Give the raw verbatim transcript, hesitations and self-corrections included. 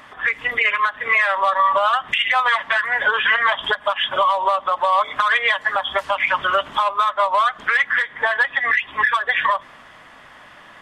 Seçim verilməsi meyarlarında işgal rəhbərinin özünün məsuliyyətdaşlığı hallar da var, idarə heyətinin məsuliyyətdaşlığı hallar da var. Böyük kreditlərdə ki, müşahidə şurası